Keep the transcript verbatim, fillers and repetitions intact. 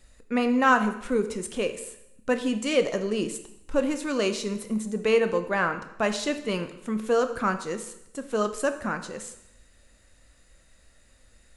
may not have proved his case, but he did, at least, put his relations into debatable ground by shifting from Philip conscious to Philip subconscious.